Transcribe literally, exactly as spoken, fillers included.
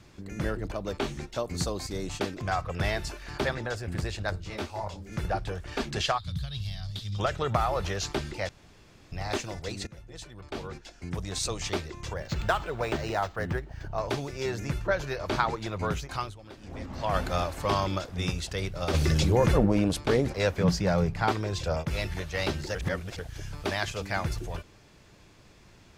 American Public Health Association, Malcolm Nance, family medicine physician, Doctor Jen Hall, Doctor Tashaka Cunningham, a molecular biologist, national race and ethnicity reporter for the Associated Press. Doctor Wayne A. Frederick, uh, who is the president of Howard University, Congresswoman Yvette Clarke uh, from the state of New York, William Springs, A F L C I O economist, uh, Andrea James, Secretary of the National Council for